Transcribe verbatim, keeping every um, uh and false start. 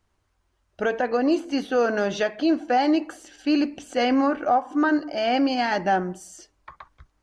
Protagonisti sono Joaquin Phoenix, Philip Seymour Hoffman e Amy Adams.